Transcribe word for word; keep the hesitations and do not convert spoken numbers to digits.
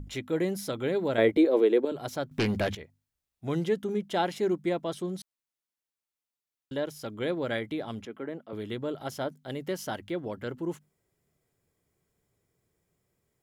चे कडेन सगळे व्हरायटी अवेलेबल आसात पेंटाचे. म्हणजे तुमी चारशें रुपया पासून जाल्यार सगळे व्हरायटी आमचे कडेन अवेलेबल आसात आनी ते सारके वॉटरप्रूफ